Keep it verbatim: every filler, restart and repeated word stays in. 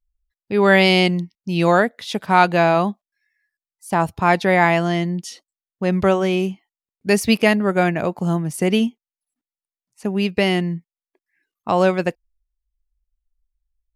We were in New York, Chicago, South Padre Island, Wimberley. This weekend, we're going to Oklahoma City. So we've been all over the